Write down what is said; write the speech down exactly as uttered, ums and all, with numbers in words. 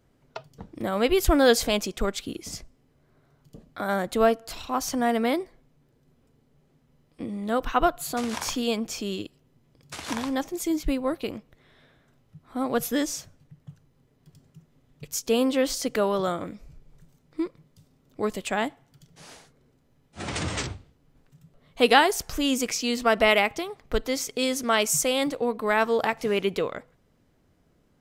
No, maybe it's one of those fancy torch keys. Uh, do I toss an item in? Nope. How about some T N T? No, nothing seems to be working. Huh, what's this? It's dangerous to go alone. Hmm. Worth a try. Hey guys, please excuse my bad acting, but this is my sand or gravel activated door.